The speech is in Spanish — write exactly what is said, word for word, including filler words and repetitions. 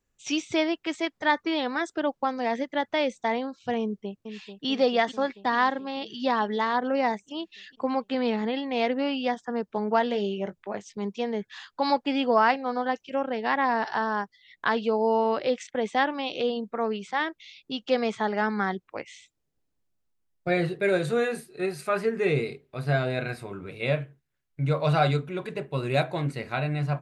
sí sé de qué se trata y demás, pero cuando ya se trata de estar enfrente y de ya soltarme y hablarlo y así, como que me dan el nervio y hasta me pongo a leer, pues, ¿me entiendes? Como que digo, ay, no, no la quiero regar a, a, a yo expresarme e improvisar y que me salga mal, pues. Pues, pero eso es, es fácil de, o sea, de resolver. Yo, o sea, yo lo que te podría aconsejar en esa